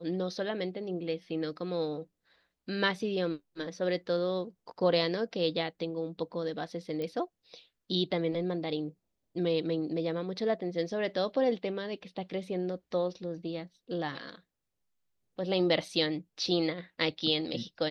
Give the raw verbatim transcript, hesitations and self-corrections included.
no solamente en inglés, sino como más idiomas, sobre todo coreano, que ya tengo un poco de bases en eso, y también en mandarín. Me, me, me llama mucho la atención, sobre todo por el tema de que está creciendo todos los días la, pues la inversión china aquí en México.